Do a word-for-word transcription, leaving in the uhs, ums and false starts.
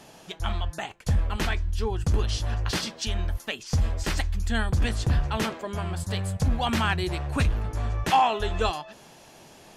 Yeah, I'm a back. I'm like George Bush. I shoot you in the face. Second term, bitch. I learn from my mistakes. Ooh, I'm out of it quick. All of y'all.